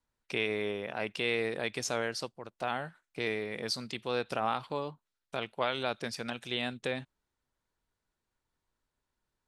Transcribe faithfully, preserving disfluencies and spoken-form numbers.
que hay que, hay que saber soportar, que es un tipo de trabajo tal cual, la atención al cliente.